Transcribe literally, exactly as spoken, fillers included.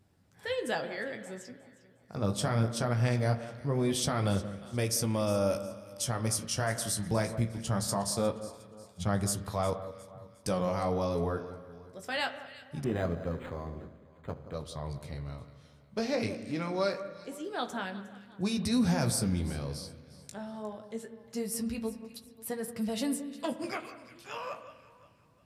Things out here existing. I know, trying to trying to hang out. Remember we was trying to make some uh trying to make some tracks with some black people, trying to sauce up, trying to get some clout. Don't know how well it worked. Let's find out. He did have a dope song, a couple dope songs that came out. But hey, you know what? It's email time. We do have some emails. Oh, is it, do some people send us confessions? Oh, God.